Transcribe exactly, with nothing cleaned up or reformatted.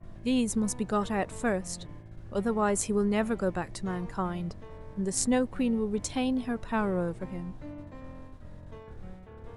These must be got out first, otherwise he will never go back to mankind, and the Snow Queen will retain her power over him.